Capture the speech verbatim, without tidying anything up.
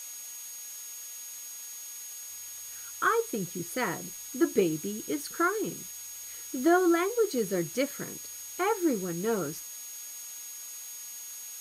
I think you said, the baby is crying. Though languages are different, everyone knows